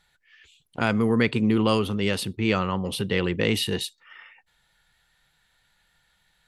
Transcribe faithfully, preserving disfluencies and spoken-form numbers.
I mean, we're making new lows on the S and P on almost a daily basis.